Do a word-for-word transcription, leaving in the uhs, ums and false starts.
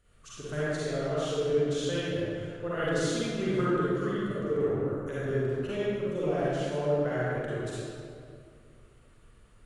To fancy I must have been mistaken when I distinctly heard the creak of the door and then the click of the latch falling back into its